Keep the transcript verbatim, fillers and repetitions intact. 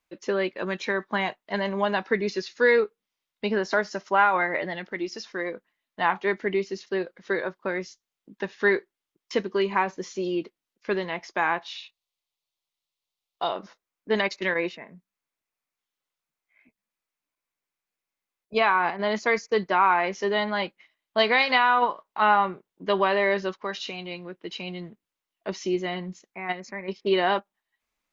to like a mature plant, and then one that produces fruit because it starts to flower and then it produces fruit. And after it produces fruit, fruit, of course, the fruit typically has the seed for the next batch of the next generation. Yeah, and then it starts to die. So then like like right now, um, the weather is of course changing with the changing of seasons and it's starting to heat up.